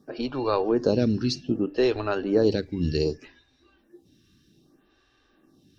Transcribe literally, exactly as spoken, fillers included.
Hiru gauetara murriztu dute egonaldia erakundeek.